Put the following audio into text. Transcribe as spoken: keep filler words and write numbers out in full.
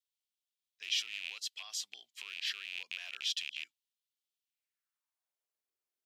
They show you what's possible for ensuring what matters to you.